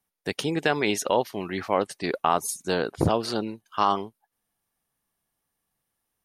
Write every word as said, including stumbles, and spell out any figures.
The kingdom is often referred to as the Southern Han.